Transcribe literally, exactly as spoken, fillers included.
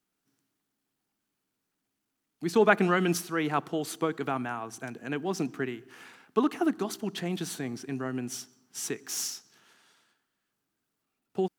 We saw back in Romans three how Paul spoke of our mouths, and, and it wasn't pretty. But look how the gospel changes things in Romans six. Paul